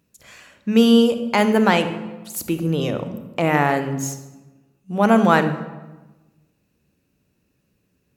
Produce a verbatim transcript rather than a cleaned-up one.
Me and the mic speaking to you, and one-on-one